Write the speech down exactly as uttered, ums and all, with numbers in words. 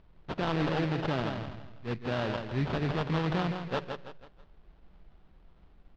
Down in overtime. Get guys. Three seconds left in overtime? Yep.